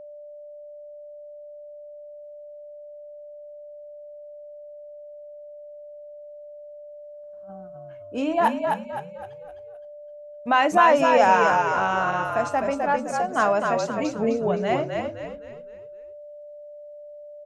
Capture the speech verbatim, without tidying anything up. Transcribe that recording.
E a... Mas, Mas aí, aí a, a festa é bem tradicional, é festa de rua, né? né?